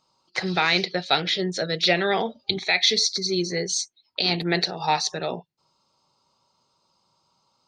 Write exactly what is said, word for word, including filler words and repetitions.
combined the functions of a general, infectious diseases, and mental hospital.